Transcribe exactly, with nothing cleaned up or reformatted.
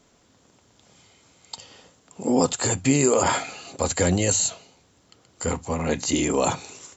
водка пиво под конец корпоратива